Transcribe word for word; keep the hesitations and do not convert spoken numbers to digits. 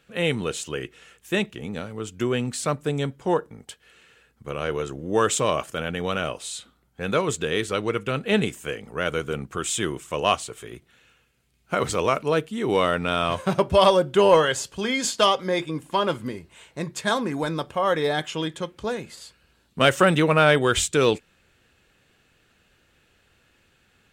aimlessly, thinking I was doing something important. But I was worse off than anyone else. In those days, I would have done anything rather than pursue philosophy. I was a lot like you are now. Apollodorus, please stop making fun of me and tell me when the party actually took place. My friend, you and I were still